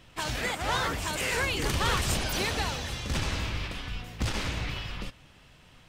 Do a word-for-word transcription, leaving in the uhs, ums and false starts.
How's this? One, how's three? Aha! Here goes.